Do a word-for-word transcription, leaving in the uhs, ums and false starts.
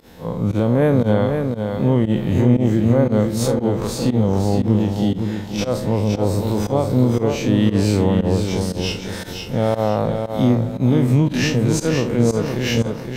Для мене, ну і йому від мене, це було постійно в будь-який час можна було зателефонувати, ну, до речі, і зізвонювати частіше. І ми внутрішньо для себе прийняли рішення